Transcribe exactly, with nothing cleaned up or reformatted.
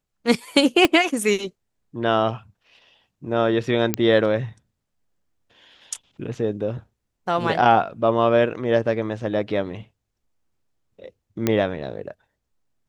Sí. No, no, yo soy un antihéroe. Lo siento. Todo Mira, mal. ah, vamos a ver, mira esta que me sale aquí a mí. Mira, mira, mira.